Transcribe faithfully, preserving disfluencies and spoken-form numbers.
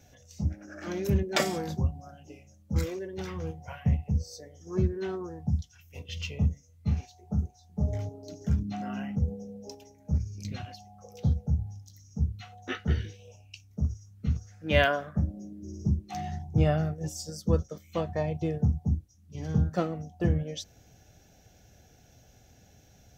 Are you gonna go in? Are you gonna go in? Are you gonna go in? Finish chilling. Alright. You gotta speak close. Yeah. Yeah, this is what the fuck I do. Yeah. Come through your